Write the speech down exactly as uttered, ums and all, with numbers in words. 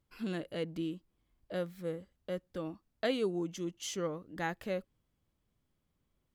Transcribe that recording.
xlẽ eɖe, eve, etɔ̃ eye wòdzo tsrɔ̃ gake